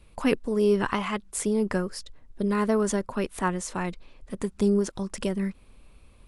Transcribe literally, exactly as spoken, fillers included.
quite believe I had seen a ghost, but neither was I quite satisfied that the thing was altogether